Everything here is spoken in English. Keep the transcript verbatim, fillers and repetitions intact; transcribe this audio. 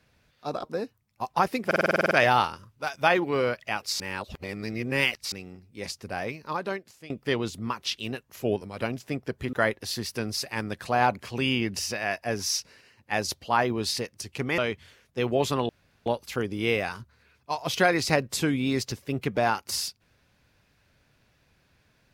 Are they up there? I think that they are. They were outstanding and announcing yesterday. I don't think there was much in it for them. I don't think the pit great assistance and the cloud cleared as as play was set to commence. So there wasn't a lot through the air. Australia's had two years to think about